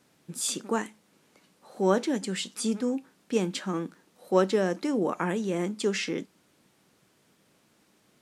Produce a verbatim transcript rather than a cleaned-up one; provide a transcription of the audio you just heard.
奇怪，活着就是基督，变成活着对我而言就是